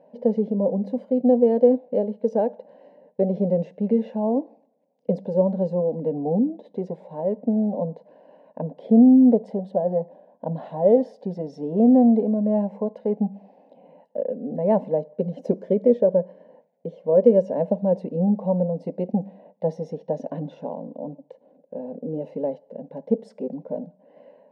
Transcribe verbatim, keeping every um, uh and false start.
dass ich immer unzufriedener werde, ehrlich gesagt, wenn ich in den Spiegel schaue, insbesondere so um den Mund, diese Falten und am Kinn bzw. am Hals, diese Sehnen, die immer mehr hervortreten. Äh, naja, vielleicht bin ich zu kritisch, aber ich wollte jetzt einfach mal zu Ihnen kommen und Sie bitten, dass Sie sich das anschauen und äh, mir vielleicht ein paar Tipps geben können.